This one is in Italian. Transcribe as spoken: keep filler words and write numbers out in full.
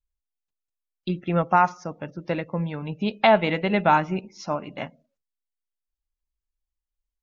Il primo passo per tutte le community è avere delle basi solide.